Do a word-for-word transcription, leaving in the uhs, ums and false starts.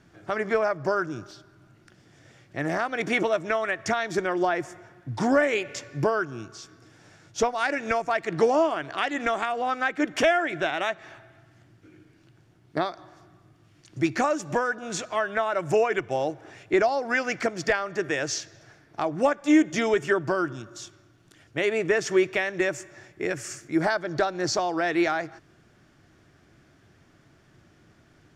How many people have burdens? And how many people have known at times in their life great burdens? So I didn't know if I could go on. I didn't know how long I could carry that. I, now, because burdens are not avoidable, it all really comes down to this. Uh, what do you do with your burdens? Maybe this weekend, if, if you haven't done this already, I...